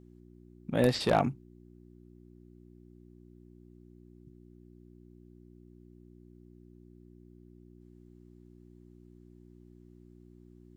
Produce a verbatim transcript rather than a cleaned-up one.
ماشي يا عم.